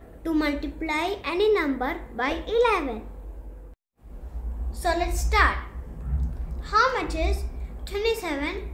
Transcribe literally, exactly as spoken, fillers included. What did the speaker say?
to multiply any number by eleven. So let's start. How much is twenty-seven